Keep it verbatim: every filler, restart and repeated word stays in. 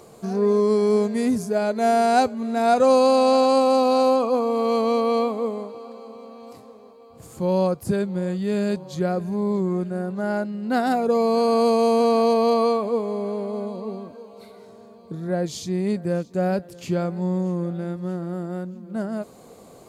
رو میزنم نرو فاطمه جوون من نرو رشید قد کمون من نرو